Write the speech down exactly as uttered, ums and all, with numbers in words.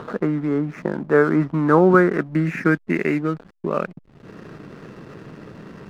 aviation. There is no way a bee should be able to fly.